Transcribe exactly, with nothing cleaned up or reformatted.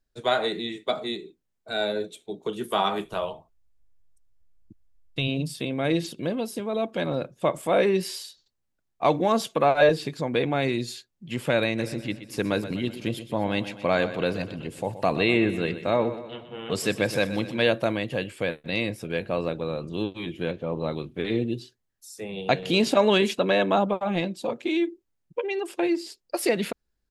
Esba- esba- e- é, tipo, cor de barro e tal. Sim, sim, mas mesmo assim vale a pena. Fa- faz algumas praias que são bem mais diferentes nesse sentido de ser mais bonitas, principalmente praia, por exemplo, de Fortaleza e tal. Uhum. Você percebe muito imediatamente a diferença, vê aquelas águas azuis, vê aquelas águas verdes. Aqui em Sim. São Luís também é mar barrento, só que pra mim não faz. Assim, a diferença.